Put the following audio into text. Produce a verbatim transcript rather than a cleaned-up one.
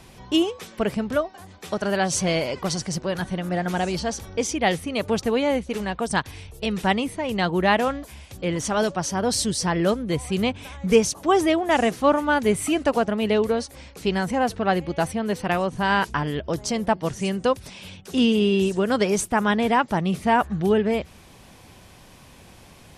Y, por ejemplo, otra de las eh, cosas que se pueden hacer en verano maravillosas es ir al cine. Pues te voy a decir una cosa. En Paniza inauguraron el sábado pasado su salón de cine después de una reforma de ciento cuatro mil euros financiadas por la Diputación de Zaragoza al ochenta por ciento. Y, bueno, de esta manera Paniza vuelve